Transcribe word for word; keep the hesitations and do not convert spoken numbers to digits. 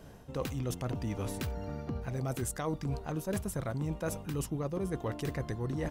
y los partidos. Además de scouting, al usar estas herramientas, los jugadores de cualquier categoría